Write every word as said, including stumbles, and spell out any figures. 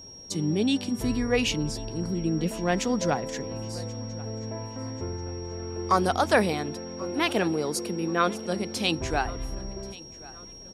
in many configurations, including differential drivetrains. On the other hand, mecanum wheels can be mounted like a tank drive.